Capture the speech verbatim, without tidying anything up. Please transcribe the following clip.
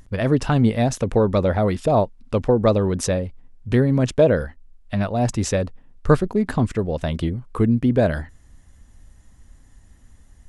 But every time he asked the poor brother how he felt, the poor brother would say, "Very much better." And at last he said, "Perfectly comfortable, thank you. Couldn't be better."